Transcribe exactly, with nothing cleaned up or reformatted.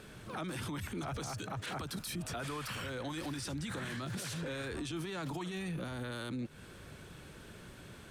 Ah mais ouais, non, pas, pas tout de suite. À d'autres. Euh, on est on est samedi quand même. Hein. Euh, je vais à Groyet. Euh,